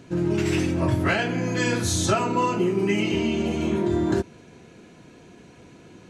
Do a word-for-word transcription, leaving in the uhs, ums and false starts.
A friend is someone you need.